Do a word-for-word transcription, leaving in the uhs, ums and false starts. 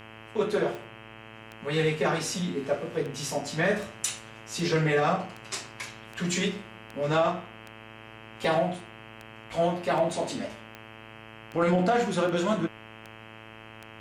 hauteur. Vous voyez, l'écart ici est à peu près de dix centimètres. Si je le mets là, tout de suite, on a quarante, trente, quarante centimètres. Pour le montage, vous aurez besoin de